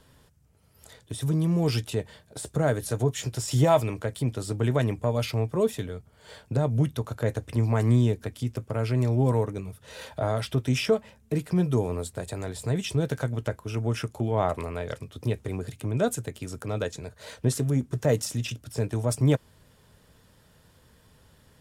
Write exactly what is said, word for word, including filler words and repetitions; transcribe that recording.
То есть вы не можете справиться, в общем-то, с явным каким-то заболеванием по вашему профилю, да, будь то какая-то пневмония, какие-то поражения лор-органов, а, что-то еще, рекомендовано сдать анализ на ВИЧ, но это как бы так уже больше кулуарно, наверное. Тут нет прямых рекомендаций таких законодательных. Но если вы пытаетесь лечить пациента, и у вас не